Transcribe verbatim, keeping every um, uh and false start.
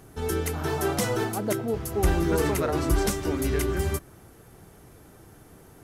아, 아까 그, 그, ክርስቶስ በራሱ ሰጥቶ የሚደግፍ